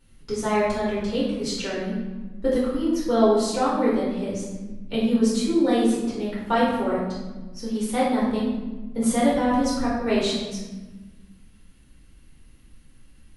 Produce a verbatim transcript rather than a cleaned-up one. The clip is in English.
desired to undertake this journey, but the queen's will was stronger than his, and he was too lazy to make a fight for it, so he said nothing and set about his preparations.